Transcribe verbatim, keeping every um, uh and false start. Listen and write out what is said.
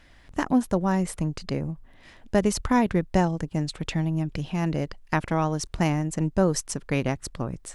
That was the wise thing to do, but his pride rebelled against returning empty-handed after all his plans and boasts of great exploits.